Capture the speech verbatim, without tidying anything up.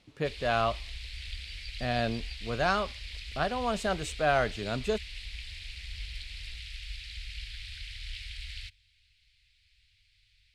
picked out, and without, I don't want to sound disparaging, I'm just